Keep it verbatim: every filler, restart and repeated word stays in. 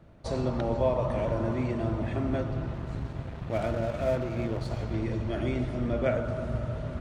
وسلم وبارك على نبينا محمد وعلى آله وصحبه أجمعين. أما بعد،